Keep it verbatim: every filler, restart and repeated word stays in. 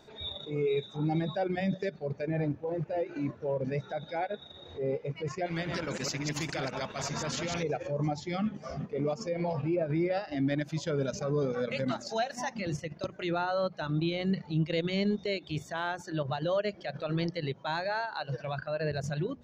eh, fundamentalmente por tener en cuenta y por destacar eh, especialmente lo que significa la capacitación y la formación, que lo hacemos día a día en beneficio de la salud de los demás. ¿Esto fuerza que el sector privado también incremente quizás los valores que actualmente le paga a los trabajadores de la salud?